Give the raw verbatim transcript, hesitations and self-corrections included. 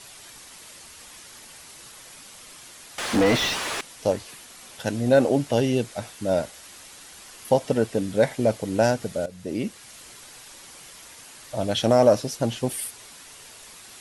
ماشي. طيب خلينا نقول، طيب احنا فترة الرحلة كلها تبقى قد ايه؟ علشان على اساس هنشوف